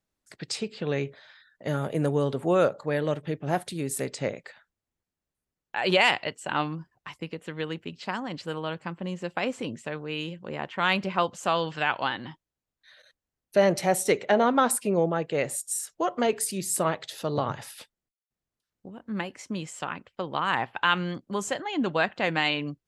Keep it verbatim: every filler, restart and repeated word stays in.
particularly uh, in the world of work, where a lot of people have to use their tech. Uh, yeah, it's um. I think it's a really big challenge that a lot of companies are facing. So we we are trying to help solve that one. Fantastic. And I'm asking all my guests, what makes you psyched for life? What makes me psyched for life? Um, well, certainly in the work domain,